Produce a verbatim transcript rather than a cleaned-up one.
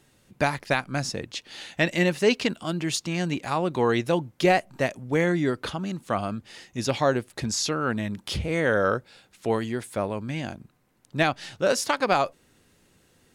back that message. And and if they can understand the allegory, they'll get that where you're coming from is a heart of concern and care for your fellow man. Now, let's talk about